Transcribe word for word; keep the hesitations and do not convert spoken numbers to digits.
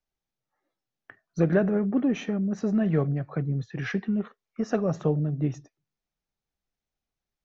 Заглядывая в будущее, мы сознаем необходимость решительных и согласованных действий.